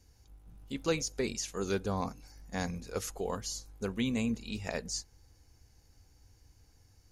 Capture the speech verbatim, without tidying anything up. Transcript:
He plays bass for The Dawn and, of course, the renamed E-Heads.